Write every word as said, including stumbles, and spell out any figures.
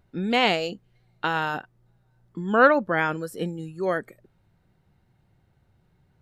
May, uh, Myrtle Brown was in New York